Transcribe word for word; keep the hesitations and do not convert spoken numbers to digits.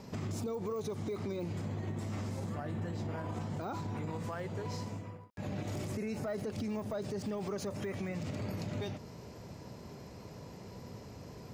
Snow Bros of Pikmin. Fighters, man. Huh? King of Fighters. Street Fighter, King of Fighters, Snow Bros of Pikmin.